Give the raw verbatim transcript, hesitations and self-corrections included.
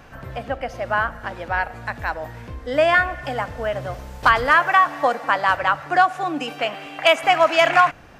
es lo que se va a llevar a cabo. Lean el acuerdo, palabra por palabra, profundicen. Este Gobierno